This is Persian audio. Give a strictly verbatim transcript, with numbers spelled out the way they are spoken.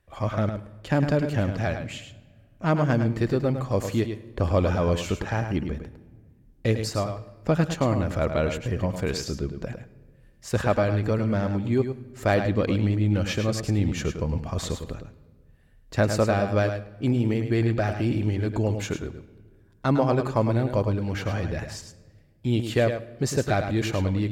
ها هم کمتر و کمتر میشه، اما همین تعدادم کافیه تا حال هواش رو تغییر بده. امسال فقط چهار نفر براش پیغام فرستاده بودن، سه خبرنگار معمولی و فردی با ایمیلی ناشناس که نمیشد با من پاسخ داد. چند سال اول این ایمیل بین بقیه ایمیل گم شده بود، اما حالا کاملا قابل مشاهده است. این یکی هم مثل قبلی شامل